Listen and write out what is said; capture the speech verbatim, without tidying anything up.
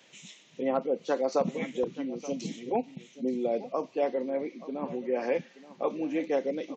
तो यहाँ पे अच्छा खासा आपको जर्किंग मोशन देखने को मिल रहा है। तो अब क्या करना है भाई, इतना हो गया है, अब मुझे क्या करना है,